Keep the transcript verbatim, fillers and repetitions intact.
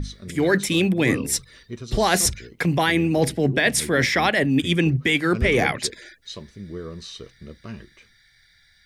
if your team wins. Plus, combine multiple bets for a shot at an even bigger payout. Something we're uncertain about.